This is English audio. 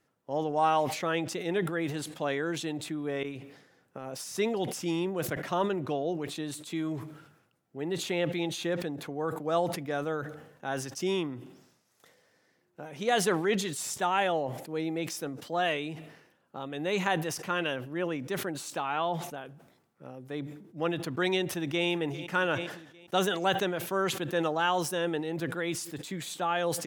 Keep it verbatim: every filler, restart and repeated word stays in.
all the while trying to integrate his players into a uh, single team with a common goal, which is to win the championship and to work well together as a team. Uh, he has a rigid style, the way he makes them play, um, and they had this kind of really different style that uh, they wanted to bring into the game, and he kind of doesn't let them at first, but then allows them and integrates the two styles